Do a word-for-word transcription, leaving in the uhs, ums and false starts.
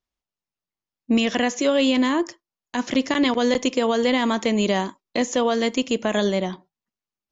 Migrazio gehienak Afrikan hegoaldetik hegoaldera ematen dira, ez hegoaldetik iparraldera.